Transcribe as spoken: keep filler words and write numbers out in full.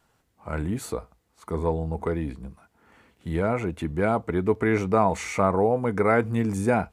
«Алиса», — сказал он укоризненно, — «я же тебя предупреждал, с шаром играть нельзя».